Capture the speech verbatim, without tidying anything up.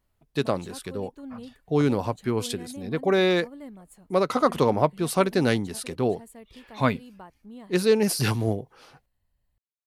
てたんですけど、こういうのを発表してですね、でこれまだ価格とかも発表されてないんですけど、はい。エスエヌエス ではもう